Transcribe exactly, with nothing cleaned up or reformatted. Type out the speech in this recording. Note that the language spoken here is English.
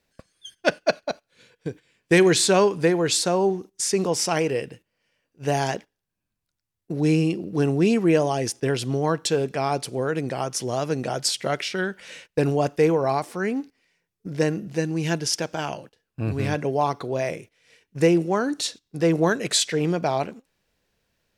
they were so they were so single-sided that we when we realized there's more to God's word and God's love and God's structure than what they were offering, then then we had to step out. Mm-hmm. We had to walk away. They weren't they weren't extreme about it.